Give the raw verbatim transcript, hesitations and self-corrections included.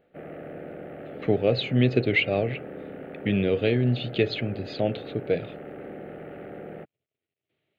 Pour assumer cette charge, une réunification des centres s'opère.